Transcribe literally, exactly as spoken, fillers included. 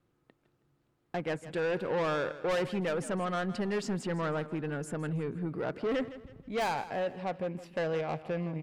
I guess, dirt, or or if you know someone on Tinder, since you're more likely to know someone who, who grew up here? Yeah, it happens fairly often. We